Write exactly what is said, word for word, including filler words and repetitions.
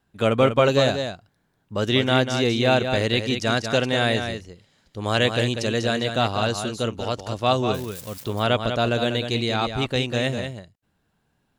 گڑبڑ پڑ گیا، بدری ناتھ جی ایار پہرے کی جانچ کرنے آئے تھے، تمہارے کہیں چلے جانے کا حال سن کر بہت خفا ہوئے اور تمہارا پتہ لگانے کے لیے آپ ہی کہیں گئے ہیں۔